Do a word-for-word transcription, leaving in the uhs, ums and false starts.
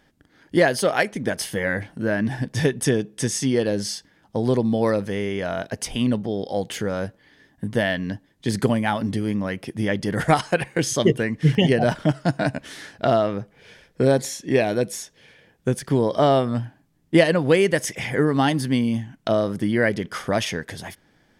Yeah, so I think that's fair then to to, to see it as a little more of a uh, attainable ultra than just going out and doing like the Iditarod or something. Yeah. You know, um, that's yeah, that's that's cool. Um, yeah, in a way, that's it reminds me of the year I did Crusher because I